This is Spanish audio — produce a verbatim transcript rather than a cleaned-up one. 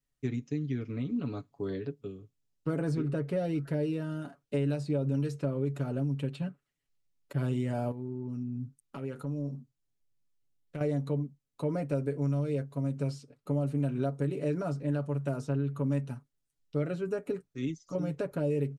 Y ahorita en Your Name no me acuerdo. Pues resulta que ahí caía, en la ciudad donde estaba ubicada la muchacha, caía un, había como, caían com- cometas, ve- uno veía cometas como al final de la peli, es más, en la portada sale el cometa, pero resulta que el Sí, sí. cometa cae